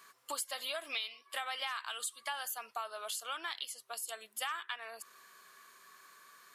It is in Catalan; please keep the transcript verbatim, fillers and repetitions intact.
Posteriorment treballà a l'Hospital de Sant Pau de Barcelona i s'especialitzà en anestèsia.